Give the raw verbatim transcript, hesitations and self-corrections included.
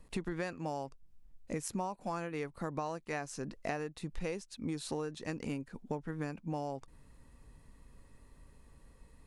To prevent mold, a small quantity of carbolic acid added to paste, mucilage, and ink will prevent mold.